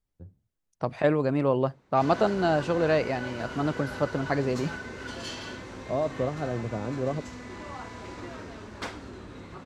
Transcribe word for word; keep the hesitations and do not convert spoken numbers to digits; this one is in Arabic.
طب حلو جميل والله. طب عامة شغل رايق يعني، اتمنى اكون استفدت من حاجة زي دي. اه بصراحه انا لما كان عندي راحه